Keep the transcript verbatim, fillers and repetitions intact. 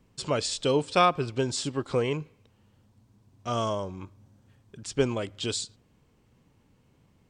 My stovetop has been super clean. Um, it's been like just